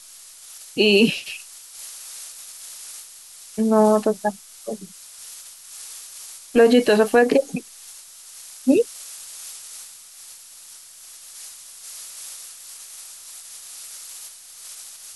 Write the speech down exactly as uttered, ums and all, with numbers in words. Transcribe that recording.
Y no, total. Lo chistoso fue que sí,